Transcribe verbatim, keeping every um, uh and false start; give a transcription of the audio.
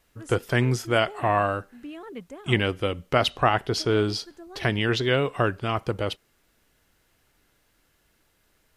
The things that are, you know, the best practices ten years ago are not the best